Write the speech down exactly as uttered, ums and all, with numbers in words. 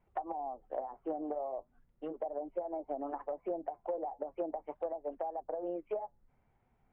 Estamos eh, haciendo intervenciones en unas doscientas escuelas, doscientas escuelas en toda la provincia,